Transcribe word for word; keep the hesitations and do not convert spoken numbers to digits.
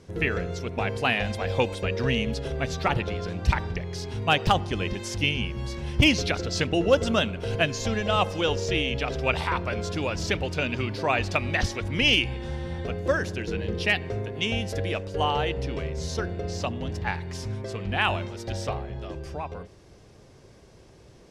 interference with my plans, my hopes, my dreams, my strategies and tactics, my calculated schemes. He's just a simple woodsman, and soon enough we'll see just what happens to a simpleton who tries to mess with me. But first there's an enchantment that needs to be applied to a certain someone's axe, so now I must decide the proper